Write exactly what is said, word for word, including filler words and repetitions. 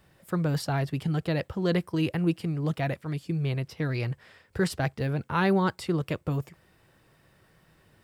from both sides. We can look at it politically, and we can look at it from a humanitarian perspective. And I want to look at both